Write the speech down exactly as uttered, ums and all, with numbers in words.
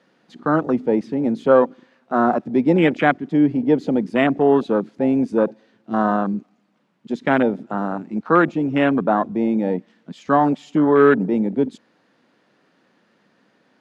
is currently facing. And so uh, at the beginning of chapter two, he gives some examples of things that um, just kind of uh, encouraging him about being a, a strong steward and being a good